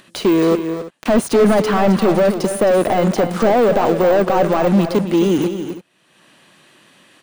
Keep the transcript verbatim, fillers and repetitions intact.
to how I steward my time to work, to save, and to pray about where God wanted me to be.